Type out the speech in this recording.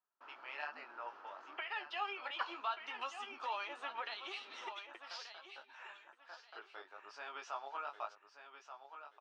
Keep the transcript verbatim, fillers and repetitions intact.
Primera del ojo, así. Pero yo vi Breaking Bad tipo cinco veces por ahí. Cinco veces por ahí. Perfecto, entonces empezamos con la fase. Entonces empezamos con la fase.